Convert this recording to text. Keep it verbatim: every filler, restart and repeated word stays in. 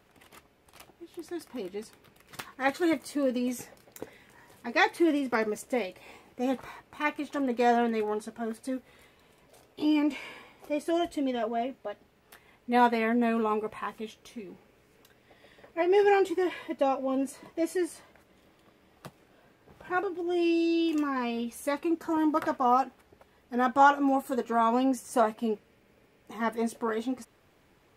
It's just those pages. I actually have two of these. I got two of these by mistake. They had packaged them together and they weren't supposed to. And they sold it to me that way, but now they are no longer packaged too. Alright, moving on to the adult ones. This is probably my second coloring book I bought. And I bought it more for the drawings so I can have inspiration.